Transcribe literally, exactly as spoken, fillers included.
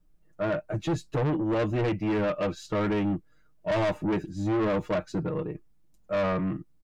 uh, I just don't love the idea of starting off with zero flexibility. Um,